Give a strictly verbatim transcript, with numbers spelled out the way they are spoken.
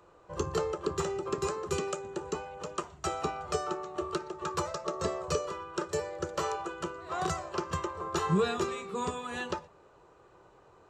When we going